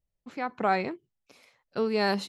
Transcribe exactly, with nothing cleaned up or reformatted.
Eu fui à praia, aliás,